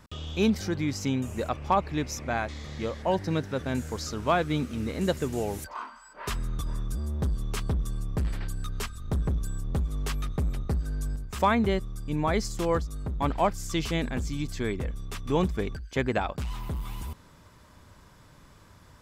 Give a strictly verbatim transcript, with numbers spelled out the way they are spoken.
Introducing the Apocalypse Bat, your ultimate weapon for surviving in the end of the world. Find it in my stores on ArtStation and C G Trader. Don't wait, check it out.